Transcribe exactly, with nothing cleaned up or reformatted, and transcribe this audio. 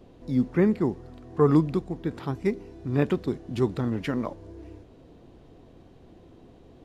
ইউক্রেনকেও প্রলুব্ধ করতে থাকে ন্যাটোতে যোগদানের জন্য।